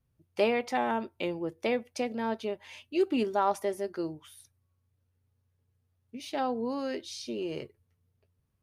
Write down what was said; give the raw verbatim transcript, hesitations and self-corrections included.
their time and with their technology, you be lost as a goose. You sure would. Shit.